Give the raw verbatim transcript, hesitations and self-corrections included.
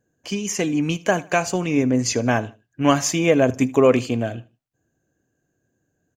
Aquí se limita al caso unidimensional, no así el artículo original.